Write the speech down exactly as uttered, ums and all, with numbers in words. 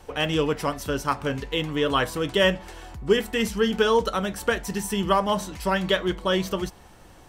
any other transfers happened in real life. So again, with this rebuild, I'm expected to see Ramos try and get replaced. Obviously,